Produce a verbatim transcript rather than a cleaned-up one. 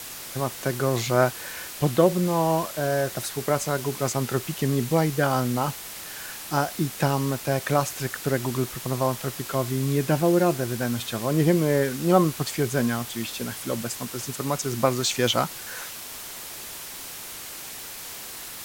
temat tego, że podobno e, ta współpraca Google'a z Anthropiciem nie była idealna a, i tam te klastry, które Google proponował Anthropicowi, nie dawały rady wydajnościowo. Nie wiemy, nie mamy potwierdzenia oczywiście na chwilę obecną, to jest informacja jest bardzo świeża.